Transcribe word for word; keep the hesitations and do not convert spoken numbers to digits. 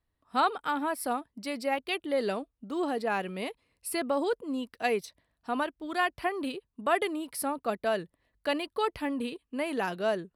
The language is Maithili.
हम अहाँसँ जे जैकेट लेलहुँ दू हजारमे से बहुत नीक अछि, हमर पूरा ठण्डी बड्ड नीकसँ कटल, कनिको ठण्डी नहि लागल।